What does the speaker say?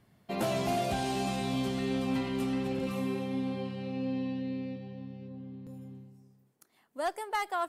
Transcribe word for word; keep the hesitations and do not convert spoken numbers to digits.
Welcome back after